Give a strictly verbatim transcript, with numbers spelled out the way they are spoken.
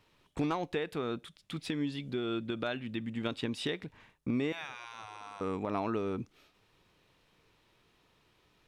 qu'on a en tête, euh, tout, toutes ces musiques de, de bal du début du vingtième siècle, mais euh, voilà, on le...